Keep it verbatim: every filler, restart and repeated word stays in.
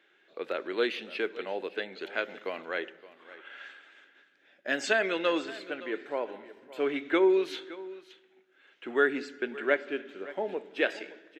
of that relationship and all the things that hadn't gone right. And Samuel knows this is going to be a problem. So he goes to where he's been directed, to the home of Jesse.